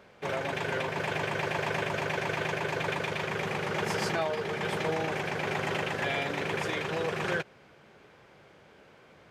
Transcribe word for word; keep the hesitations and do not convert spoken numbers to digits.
Down on the field. That's the snow that we just moved, and you can see it blew it clear.